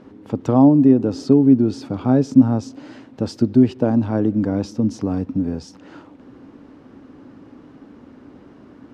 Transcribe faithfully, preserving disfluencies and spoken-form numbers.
Vertrauen dir, dass so wie du es verheißen hast, dass du durch deinen Heiligen Geist uns leiten wirst.